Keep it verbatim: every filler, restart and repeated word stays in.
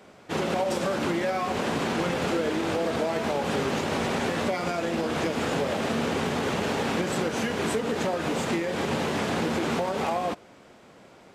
Took all the mercury out, went into a water glycol filter, and found out it worked just as well. This is a supercharger skid, which is part of